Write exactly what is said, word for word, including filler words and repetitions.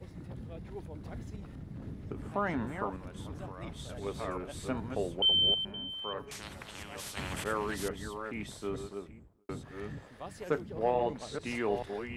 Temperatur vom Taxi. The frame for us was a simple wooden frame, various pieces of thick walled steel.